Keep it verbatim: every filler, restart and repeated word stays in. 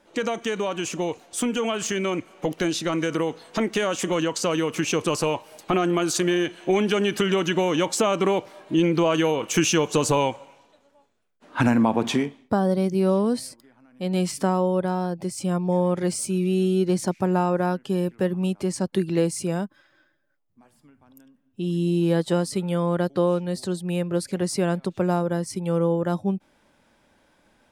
깨닫게 도와주시고 순종할 수 있는 복된 시간 되도록 함께하시고 역사하여 주시옵소서. 하나님 말씀이 온전히 들려지고 역사하도록 인도하여 주시옵소서. 하나님 아버지, Padre Dios, en esta hora deseamos recibir esa palabra que permites a tu iglesia y ayuda, Señor, a todos nuestros miembros que reciban tu palabra. Señor, obra junto